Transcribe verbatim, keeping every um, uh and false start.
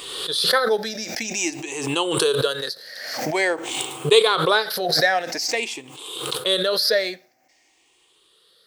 Chicago P D, P D is, is known to have done this, where they got black folks down at the station, and they'll say,